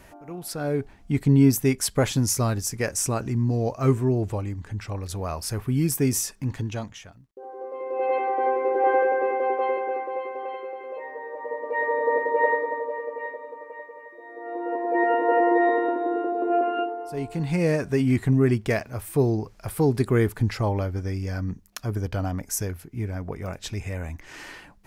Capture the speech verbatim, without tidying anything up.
but also you can use the expression slider to get slightly more overall volume control as well. So if we use these in conjunction, so you can hear that you can really get a full a full degree of control over the um, over the dynamics of, you know, what you're actually hearing.